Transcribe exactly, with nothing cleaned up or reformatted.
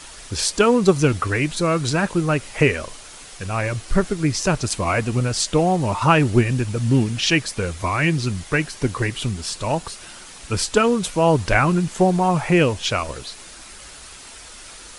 The stones of their grapes are exactly like hail, and I am perfectly satisfied that when a storm or high wind and the moon shakes their vines and breaks the grapes from the stalks, the stones fall down and form our hail showers.